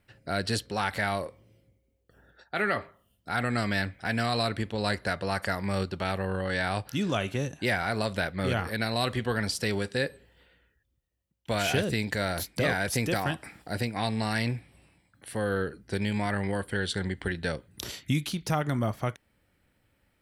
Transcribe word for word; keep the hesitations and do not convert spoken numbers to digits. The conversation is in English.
uh, just blackout. I don't know. I don't know, man. I know a lot of people like that blackout mode, the battle royale. You like it? Yeah, I love that mode, yeah. and a lot of people are going to stay with it. But Should. I think, uh, yeah, I think the, I think online for the new Modern Warfare is going to be pretty dope. You keep talking about fucking